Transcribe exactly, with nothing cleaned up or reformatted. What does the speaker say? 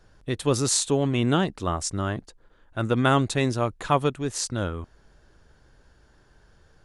It was a stormy night last night, and the mountains are covered with snow.